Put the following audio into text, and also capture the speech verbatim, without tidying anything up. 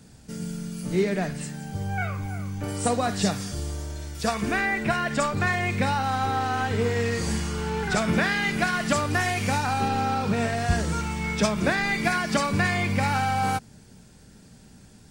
You hear that? So watch out. Jamaica, Jamaica, yeah. Jamaica, Jamaica, well. Jamaica, Jamaica.